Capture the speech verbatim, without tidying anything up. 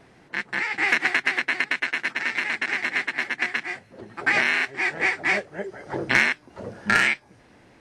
Right, right, right, right.